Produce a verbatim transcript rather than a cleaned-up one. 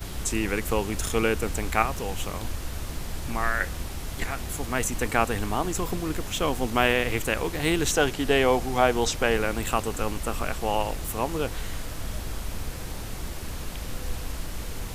zie je, weet ik veel, Ruud Gullit en Ten Kate of zo. Maar ja, volgens mij is die Ten Kate helemaal niet zo'n moeilijke persoon. Volgens mij heeft hij ook een hele sterke ideeën over hoe hij wil spelen. En die gaat dat dan toch echt wel veranderen.